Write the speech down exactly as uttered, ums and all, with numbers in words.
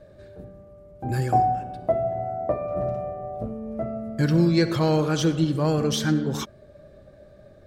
نیامد. به روی کاغذ و دیوار و سنگ و